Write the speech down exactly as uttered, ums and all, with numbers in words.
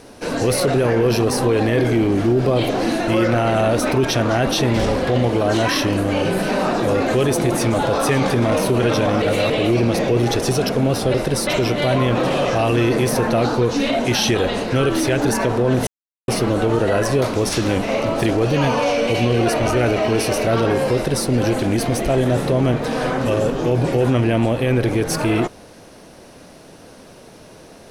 Osoblja uložila svoju energiju i ljubav i na stručan način pomogla našim korisnicima, pacijentima, sugrađanima, ljudima s područja Sisačko-moslavačke županije, ali isto tako i šire. Neuropsihijatrijska bolnica osobno dobro razvija posljednje tri godine. Obnovili smo zgrade koje su stradale u potresu, međutim nismo stali na tome. Obnavljamo energetski